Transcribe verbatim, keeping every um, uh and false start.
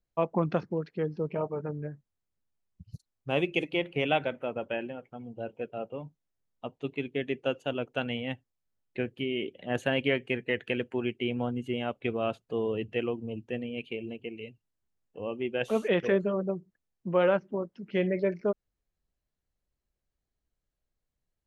आप कौन सा स्पोर्ट्स खेलते हो, क्या पसंद है? मैं भी क्रिकेट खेला करता था पहले, मतलब मैं घर पे था तो। अब तो क्रिकेट इतना अच्छा लगता नहीं है, क्योंकि ऐसा है कि क्रिकेट के लिए पूरी टीम होनी चाहिए आपके पास, तो इतने लोग मिलते नहीं है खेलने के लिए। तो अभी मतलब बस तो। ऐसे तो मतलब बड़ा स्पोर्ट तो खेलने के लिए तो